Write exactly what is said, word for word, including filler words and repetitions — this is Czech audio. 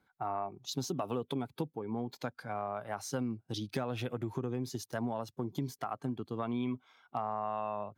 A když jsme se bavili o tom, jak to pojmout, tak já jsem říkal, že o důchodovém systému, alespoň tím státem dotovaným,